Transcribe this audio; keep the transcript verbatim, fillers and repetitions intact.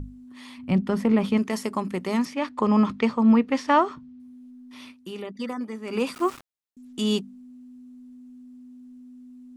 Entonces la gente hace competencias con unos tejos muy pesados y lo tiran desde lejos y